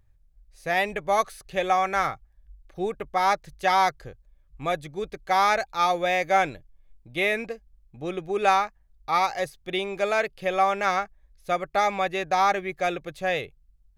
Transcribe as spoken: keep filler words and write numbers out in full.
Sandbox खेलौना, footpath चाक, मजगूत कार आ वैगन, गेन्द, बुलबुला आ स्प्रिङ्कलर खेलौना सबटा मजेदार विकल्प छै।